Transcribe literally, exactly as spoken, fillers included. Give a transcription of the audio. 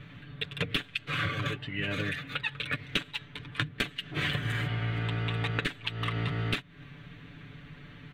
Put it together.